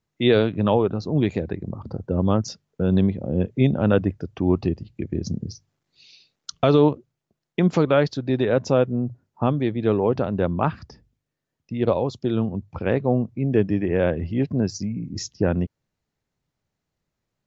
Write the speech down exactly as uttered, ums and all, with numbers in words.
eher genau das Umgekehrte gemacht hat damals, äh, nämlich in einer Diktatur tätig gewesen ist. Also im Vergleich zu D D R-Zeiten haben wir wieder Leute an der Macht, die ihre Ausbildung und Prägung in der D D R erhielten. Sie ist ja nicht